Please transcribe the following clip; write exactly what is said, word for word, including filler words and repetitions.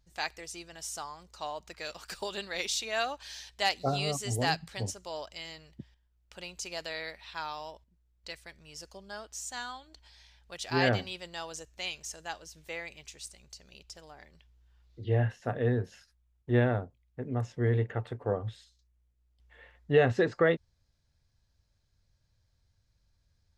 In fact, there's even a song called The Golden Ratio that uses uh, that principle in putting together how different musical notes sound, which yeah. I didn't even know was a thing. So that was very interesting to me to learn. Yes, that is. Yeah, it must really cut across. Yes, it's great